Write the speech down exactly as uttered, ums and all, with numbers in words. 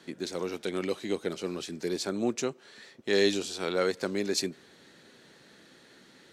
desarrollos tecnológicos que a nosotros nos interesan mucho y a ellos a la vez también les interesa.